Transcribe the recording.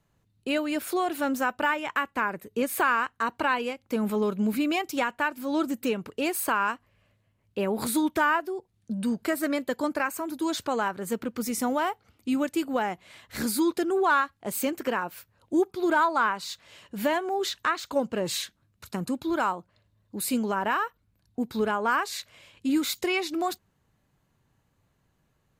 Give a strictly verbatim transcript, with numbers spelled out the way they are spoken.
Eu e a Flor vamos à praia à tarde. Esse A, à praia, que tem um valor de movimento, e à tarde valor de tempo. Esse A é o resultado do casamento da contração de duas palavras. A preposição a e o artigo a. Resulta no A, acento grave. O plural as. Vamos às compras. Portanto, o plural. O singular a, o plural as e os três demonstram.